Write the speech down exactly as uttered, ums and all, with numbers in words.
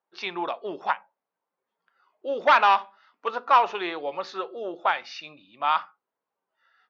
进入了物换。物换呢，不是告诉你我们是物换星移吗？